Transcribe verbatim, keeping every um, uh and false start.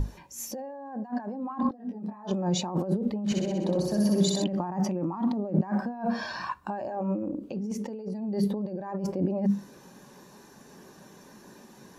Să, dacă avem martori prin preajmă și au văzut incidentul, să solicităm declarațiile martorului. Dacă um, există leziuni destul de grave, este bine